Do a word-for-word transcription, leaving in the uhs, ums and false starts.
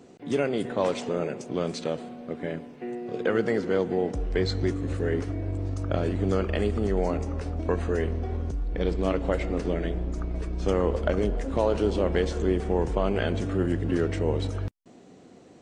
You don't need college to learn, learn stuff, okay? Everything is available basically for free. Uh, you can learn anything you want for free. It is not a question of learning. So I think colleges are basically for fun and to prove you can do your chores.